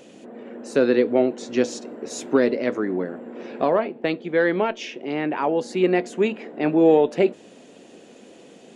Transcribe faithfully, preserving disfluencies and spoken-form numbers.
so that it won't just spread everywhere. All right, thank you very much, and I will see you next week, and we'll take